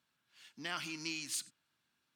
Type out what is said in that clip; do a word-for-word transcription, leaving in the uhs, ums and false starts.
Now he needs